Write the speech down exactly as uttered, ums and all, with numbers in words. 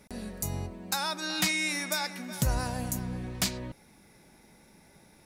I believe I can fly.